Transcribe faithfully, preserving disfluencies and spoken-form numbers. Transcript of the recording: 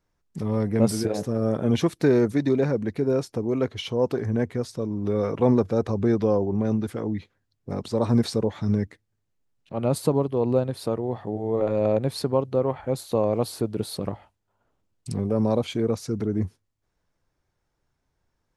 اه جامدة دي بس يا يعني اسطى. انا شفت فيديو لها قبل كده يا اسطى، بيقول لك الشواطئ هناك يا اسطى الرملة بتاعتها بيضة والمياه نظيفة قوي. بصراحة نفسي اروح هناك. انا لسه برضو والله نفسي اروح، ونفسي برضو اروح لسه راس سدر الصراحة. لا ما اعرفش ايه راس سدر دي.